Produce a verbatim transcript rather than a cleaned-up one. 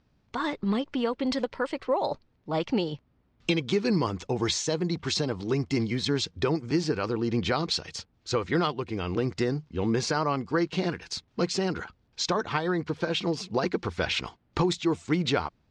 but might be open to the perfect role, like me. In a given month, over seventy percent of LinkedIn users don't visit other leading job sites. So if you're not looking on LinkedIn, you'll miss out on great candidates like Sandra. Start hiring professionals like a professional. Post your free job